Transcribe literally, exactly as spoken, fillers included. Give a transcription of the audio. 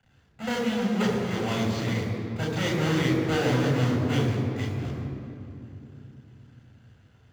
Many with you I see, that take early born in your will.